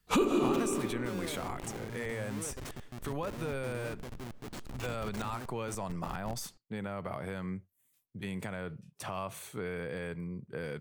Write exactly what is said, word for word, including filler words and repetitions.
honestly genuinely shocked. And for what the the knock was on Miles, you know, about him being kind of tough and uh,